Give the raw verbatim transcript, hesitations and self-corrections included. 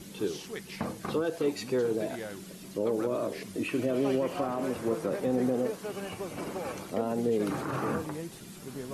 two. So that takes care of that. So uh, you shouldn't have any more problems with the intermittent on the